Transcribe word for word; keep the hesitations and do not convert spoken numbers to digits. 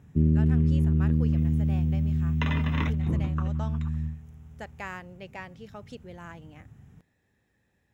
แล้วทางพี่สามารถคุยกับนักแสดงได้ไหมคะเพราะอย่างนั้นคือนักแสดงเขาก็ต้องจัดการในการที่เขาผิดเวลาอย่างเงี้ย